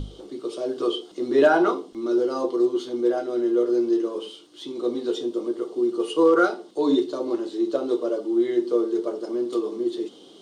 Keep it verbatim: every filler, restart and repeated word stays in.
Los picos altos en verano. Maldonado produce en verano en el orden de los cinco mil doscientos metros cúbicos hora. Hoy estamos necesitando para cubrir todo el departamento dos mil seiscientos.